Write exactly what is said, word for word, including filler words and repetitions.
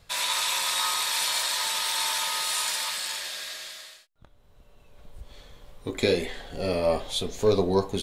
Okay, uh, some further work was